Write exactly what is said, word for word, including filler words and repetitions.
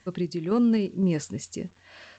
в определенной местности.